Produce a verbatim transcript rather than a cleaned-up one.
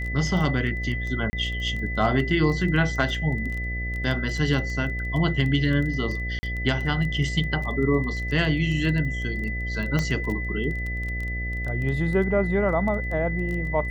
nasıl haber edeceğimizi ben düşünüyorum. Şimdi davetiye olsa biraz saçma olur. Veya mesaj atsak ama tembihlememiz lazım. Yahya'nın kesinlikle haberi olmasın. Veya yüz yüze de mi söyleyelim? Güzel. Nasıl yapalım burayı? Ya yüz yüze biraz yorar ama eğer bir